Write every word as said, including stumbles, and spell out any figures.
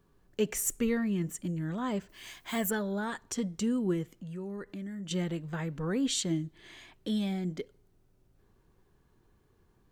experience in your life has a lot to do with your energetic vibration and